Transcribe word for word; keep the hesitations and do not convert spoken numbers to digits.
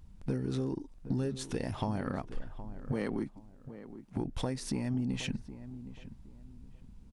There is a ledge there higher up where we will place the ammunition.